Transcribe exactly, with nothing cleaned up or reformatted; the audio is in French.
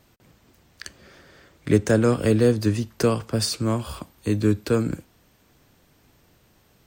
Il est alors élève de Victor Pasmore et de Tom